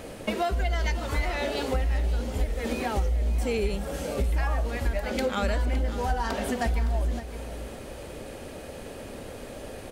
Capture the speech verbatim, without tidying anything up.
Y vos que la, la comida es bien buena este día. Sí. Sabe buena. Ahora sí. Todas las recetas que hemos